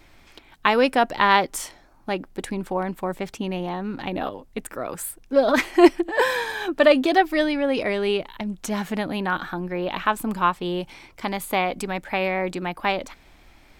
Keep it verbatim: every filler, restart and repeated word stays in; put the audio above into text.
I wake up at like between four and four fifteen a.m. I know, it's gross. But I get up really, really early. I'm definitely not hungry. I have some coffee, kind of sit, do my prayer, do my quiet time.